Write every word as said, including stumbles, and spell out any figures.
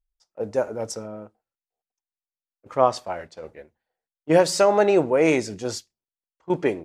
a that's a, a Crossfire token. You have so many ways of just pooping